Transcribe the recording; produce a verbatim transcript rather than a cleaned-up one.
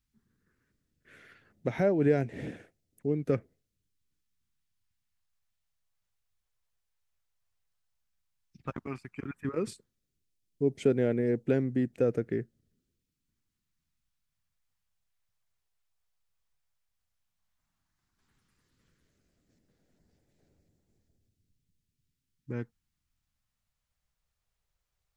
بحاول يعني. وانت؟ سايبر سيكيورتي بس؟ اوبشن يعني، بلان بي بتاعتك ايه؟ باك.